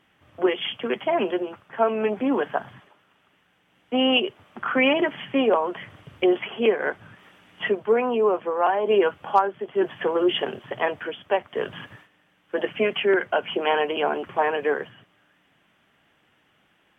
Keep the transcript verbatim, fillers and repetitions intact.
wish to attend and come and be with us. The creative field is here to bring you a variety of positive solutions and perspectives for the future of humanity on planet Earth.